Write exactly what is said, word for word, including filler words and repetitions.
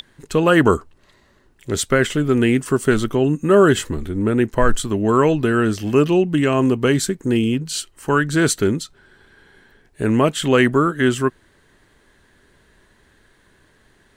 to labor, especially the need for physical nourishment. In many parts of the world, there is little beyond the basic needs for existence, and much labor is required.